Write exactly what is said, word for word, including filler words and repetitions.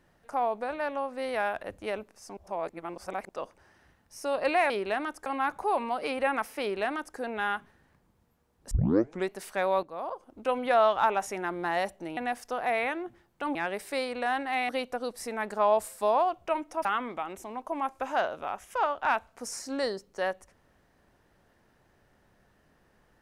kabel eller via ett hjälpsamtagande selektor. Så elevfilen kommer i denna filen att kunna ställa upp lite frågor. De gör alla sina mätningar en efter en. De är i filen, ritar upp sina grafer. De tar samband som de kommer att behöva för att på slutet